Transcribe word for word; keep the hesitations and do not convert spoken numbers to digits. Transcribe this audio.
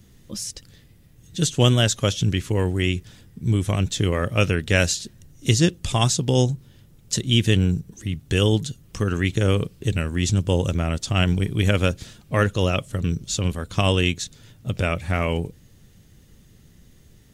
Just one last question before we move on to our other guest. Is it possible to even rebuild Puerto Rico in a reasonable amount of time? We, we have an article out from some of our colleagues about how